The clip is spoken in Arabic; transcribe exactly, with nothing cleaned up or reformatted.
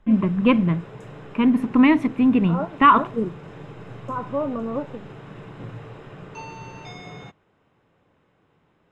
جدا جدا. كان ب ستمية وستين جنيه اه بتاع بس اطفال. بتاع اطفال، ما انا رحت